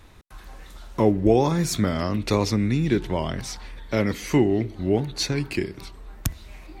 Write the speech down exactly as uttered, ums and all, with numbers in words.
A wise man doesn't need advice, and a fool won't take it.